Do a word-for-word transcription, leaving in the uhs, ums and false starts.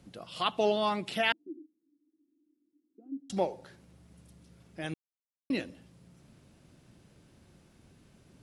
to Hopalong Cassidy, Gunsmoke, and Union.